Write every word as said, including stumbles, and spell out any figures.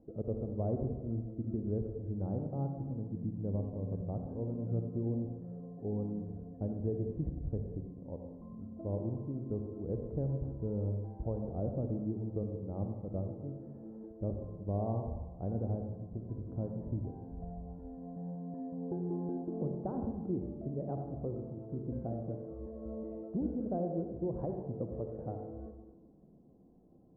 das am weitesten in den Westen hineinragte von den Gebieten der Warschauer Vertragsorganisation und einen sehr geschichtsträchtigen Ort. Und zwar unten das U S-Camp, der Point Alpha, dem wir unseren Namen verdanken. Das war einer der heißesten Punkte des Kalten Krieges. Und dahin geht es in der ersten Folge von Studienreise. Studienreise, so heißt dieser Podcast.